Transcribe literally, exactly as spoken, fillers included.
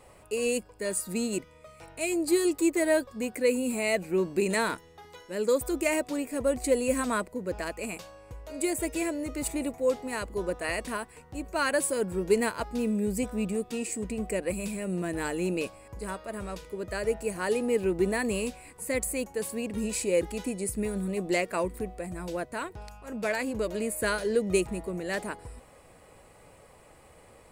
एक तस्वीर एंजल की तरह दिख रही है रुबीना। वेल दोस्तों, क्या है पूरी खबर, चलिए हम आपको बताते हैं। जैसा कि हमने पिछली रिपोर्ट में आपको बताया था कि पारस और रुबीना अपनी म्यूजिक वीडियो की शूटिंग कर रहे हैं मनाली में, जहां पर हम आपको बता दें कि हाल ही में रुबीना ने सेट से एक तस्वीर भी शेयर की थी जिसमें उन्होंने ब्लैक आउटफिट पहना हुआ था और बड़ा ही बबली सा लुक देखने को मिला था।